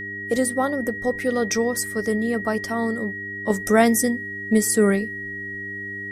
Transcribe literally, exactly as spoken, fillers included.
It is one of the popular draws for the nearby town of Branson, Missouri.